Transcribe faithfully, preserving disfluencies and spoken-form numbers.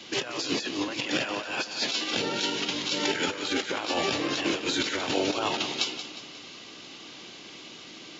Thousands in Lincoln L S. There are those who travel, and those who travel well.